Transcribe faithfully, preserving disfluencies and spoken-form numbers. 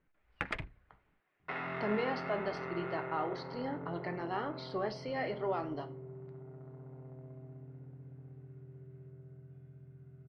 També ha estat descrita a Àustria, el Canadà, Suècia i Ruanda.